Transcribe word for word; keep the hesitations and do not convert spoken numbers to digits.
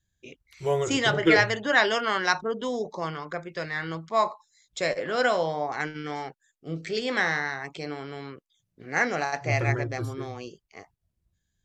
Sì, Buon- Sì, no, perché la comunque, verdura loro non la producono, capito? Ne hanno poco, cioè loro hanno un clima che non, non- non hanno la terra che normalmente abbiamo sì. noi. eh.